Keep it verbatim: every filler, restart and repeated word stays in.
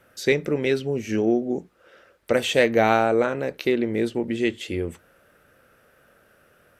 sempre o mesmo jogo para chegar lá naquele mesmo objetivo.